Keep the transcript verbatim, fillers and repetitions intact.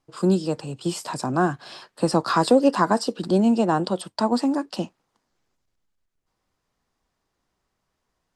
분위기가 되게 비슷하잖아. 그래서 가족이 다 같이 빌리는 게 난 더 좋다고 생각해.